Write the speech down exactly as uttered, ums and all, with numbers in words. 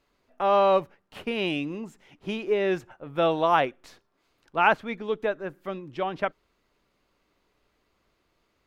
of kings. He is the light. Last week we looked at the, from John chapter